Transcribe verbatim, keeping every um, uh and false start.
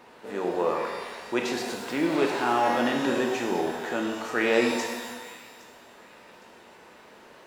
of your work, which is to do with how an individual can create